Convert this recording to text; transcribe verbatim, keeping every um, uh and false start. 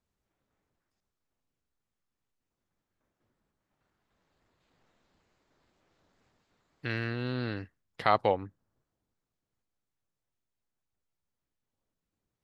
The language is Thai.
อืมครับผม